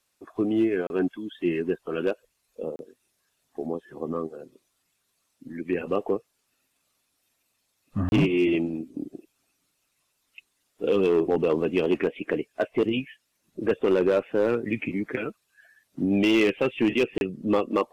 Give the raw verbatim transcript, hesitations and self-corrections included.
Le premier, avant tout, c'est Gaston Lagaffe. Euh, pour moi, c'est vraiment euh, le B A B A, quoi. Mmh. Et euh, bon, ben, on va dire les classiques. Allez, Astérix, Gaston Lagaffe, hein, Lucky Luke. Hein. Mais ça, je veux dire, c'est ma, ma